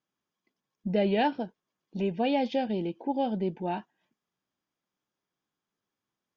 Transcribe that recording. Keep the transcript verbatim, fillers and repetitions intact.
D'ailleurs, les voyageurs et les coureurs des bois